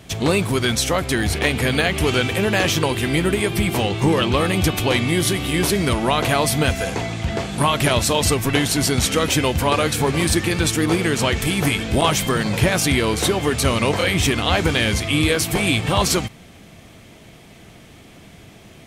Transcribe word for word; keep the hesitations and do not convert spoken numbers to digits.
Link with instructors and connect with an international community of people who are learning to play music using the Rockhouse method. Rockhouse also produces instructional products for music industry leaders like Peavey, Washburn, Casio, Silvertone, Ovation, Ibanez, E S P, House of